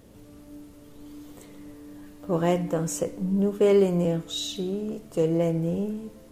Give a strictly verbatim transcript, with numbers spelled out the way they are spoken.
Pour être dans cette nouvelle énergie de l'année